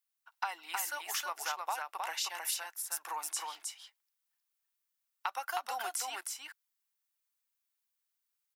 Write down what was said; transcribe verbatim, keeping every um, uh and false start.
Алиса, Алиса ушла в зоопарк попрощаться, попрощаться с Бронтей. С Бронтей. А пока а дома тихо,